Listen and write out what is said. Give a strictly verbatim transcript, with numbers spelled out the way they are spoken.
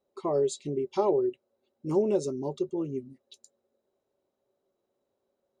cars can be powered, known as a multiple unit.